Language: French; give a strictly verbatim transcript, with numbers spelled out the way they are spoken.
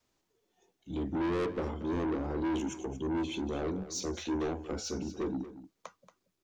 Les Bleuets parviennent à aller jusqu'en demi-finale, s'inclinant face à l'Italie.